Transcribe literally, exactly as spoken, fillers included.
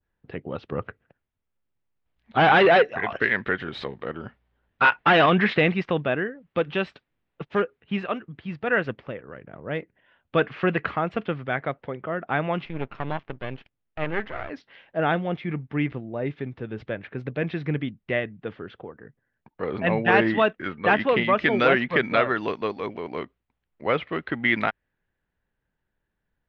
take Westbrook. I, I, I Peyton Pritchard's still better. I, I understand he's still better, but just for he's un, he's better as a player right now, right? But for the concept of a backup point guard, I want you to come off the bench energized, and I want you to breathe life into this bench because the bench is going to be dead the first quarter. Bro, and no that's way. what no, that's you what can, Russell you can never, Westbrook you can never look look look look look. Westbrook could be not